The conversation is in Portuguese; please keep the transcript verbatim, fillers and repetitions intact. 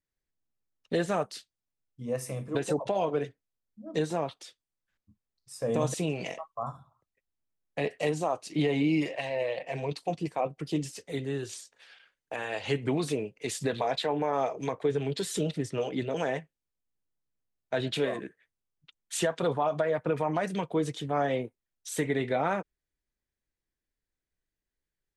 Exato. E é sempre o Vai ser o pobre. pobre. Exato. Isso aí Então, não tem como assim, é, escapar. é- é exato. E aí é, é muito complicado porque eles, eles é, reduzem esse debate a uma, uma coisa muito simples, não, e não é. A gente vai, se aprovar, vai aprovar mais uma coisa que vai segregar